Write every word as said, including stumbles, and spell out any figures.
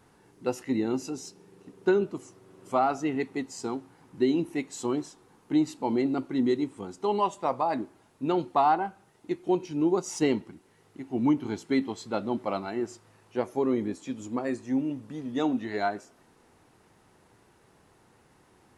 das crianças que tanto fazem repetição de infecções, principalmente na primeira infância. Então, o nosso trabalho não para e continua sempre. E com muito respeito ao cidadão paranaense, já foram investidos mais de um bilhão de reais